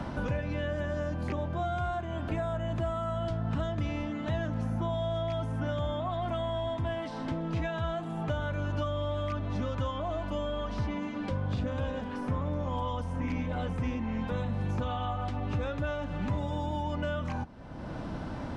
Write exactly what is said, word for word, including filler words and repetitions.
از این بهتر